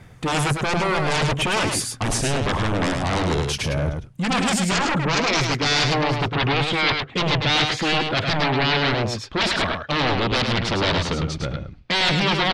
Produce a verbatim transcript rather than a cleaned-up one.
Days of Thunder and Lord of Choice. I stand behind my eyelids, Chad. You know, his younger brother is the guy who was the producer in the backseat of Henry Rollins' police car. Oh, well, that makes a lot of sense then. And he was